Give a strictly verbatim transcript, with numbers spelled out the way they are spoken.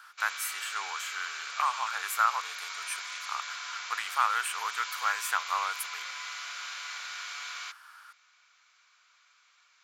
但其实我是二号还是三号那天就去理发，我理发的时候就突然想到了怎么